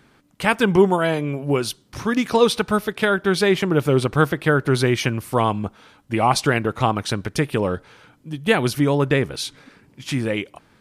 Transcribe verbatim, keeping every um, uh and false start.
Captain Boomerang was pretty close to perfect characterization, but if there was a perfect characterization from the Ostrander comics in particular, yeah, it was Viola Davis. She's a